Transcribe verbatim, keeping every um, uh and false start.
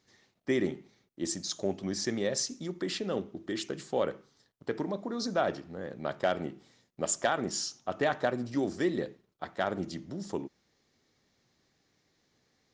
terem esse desconto no I C M S e o peixe não, o peixe está de fora. Até por uma curiosidade, né? Na carne, nas carnes, até a carne de ovelha, a carne de búfalo,